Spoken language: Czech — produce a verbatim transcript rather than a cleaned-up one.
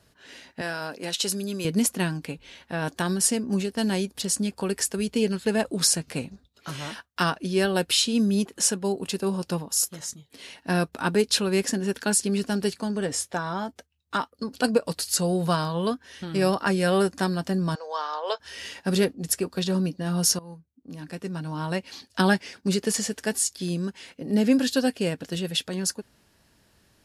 Já ještě zmíním jedny stránky. Tam si můžete najít přesně, kolik stojí ty jednotlivé úseky. Aha. A je lepší mít sebou určitou hotovost. Jasně. Aby člověk se nesetkal s tím, že tam teďkon bude stát a no, tak by odcouval, hmm. jo, a jel tam na ten manuál, protože vždycky u každého mýtného jsou nějaké ty manuály, ale můžete se setkat s tím, nevím, proč to tak je, protože ve Španělsku